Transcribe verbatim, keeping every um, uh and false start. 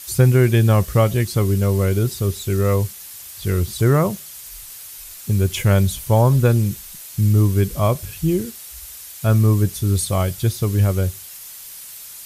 center it in our project so we know where it is. So zero, zero, zero. In the transform, then move it up here and move it to the side, just so we have a